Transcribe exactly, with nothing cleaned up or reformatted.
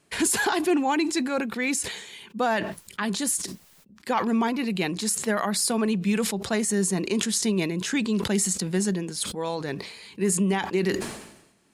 because I've been wanting to go to Greece, but I just got reminded again, just there are so many beautiful places and interesting and intriguing places to visit in this world. And it is now, it is,